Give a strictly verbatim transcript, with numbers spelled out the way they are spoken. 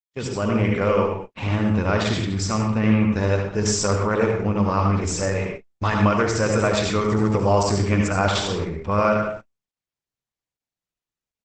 just letting it go, and that I should do something that this subreddit won't allow me to say. My mother says that I should go through with the lawsuit against Ashley, but